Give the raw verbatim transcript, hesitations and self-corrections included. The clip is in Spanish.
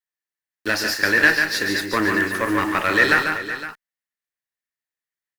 Las escaleras se disponen en forma paralela